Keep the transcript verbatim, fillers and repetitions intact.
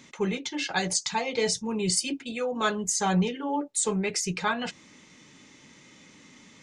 Politisch als Teil des Municipio Manzanillo zum mexikanischen